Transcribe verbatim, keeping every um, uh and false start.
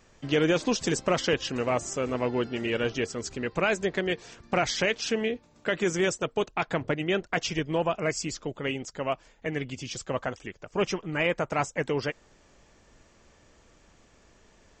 Дорогие радиослушатели, с прошедшими вас новогодними и рождественскими праздниками, прошедшими, как известно, под аккомпанемент очередного российско-украинского энергетического конфликта. Впрочем, на этот раз это уже